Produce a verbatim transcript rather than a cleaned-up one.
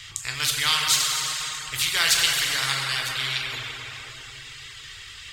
And let's be honest, if you guys can't figure out how to navigate